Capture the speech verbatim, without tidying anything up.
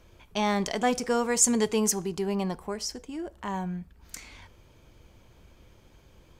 And I'd like to go over some of the things we'll be doing in the course with you. Um,